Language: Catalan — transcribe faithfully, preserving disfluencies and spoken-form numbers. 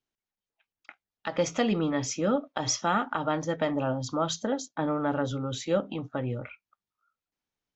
Aquesta eliminació es fa abans de prendre les mostres en una resolució inferior.